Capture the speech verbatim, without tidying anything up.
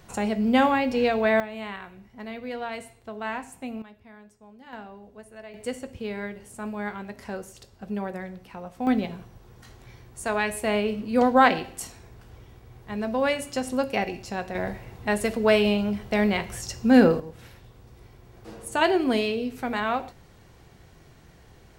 So I have no idea where I am, and I realized the last thing my parents will know was that I disappeared somewhere on the coast of Northern California. So I say, "You're right." And the boys just look at each other as if weighing their next move. Suddenly, from out